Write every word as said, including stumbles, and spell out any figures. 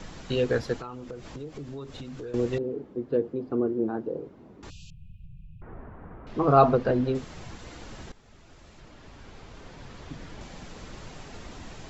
ये कैसे काम करती है, तो वो चीज़ जो है मुझे एग्जैक्टली समझ में आ जाएगी। और आप बताइए।